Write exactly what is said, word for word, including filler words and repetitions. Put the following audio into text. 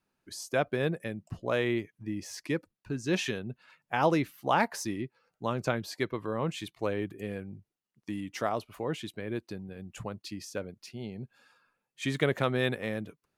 step in and play the skip position. Allie Flaxey, longtime skip of her own. She's played in the trials before. She's made it in, in twenty seventeen. She's going to come in and